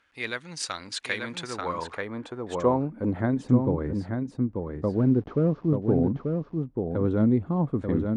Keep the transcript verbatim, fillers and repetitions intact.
The eleven sons came into the world, came into the world, strong and handsome boys, and handsome boys. But when the twelfth was born, the twelfth was born, there was only half of him.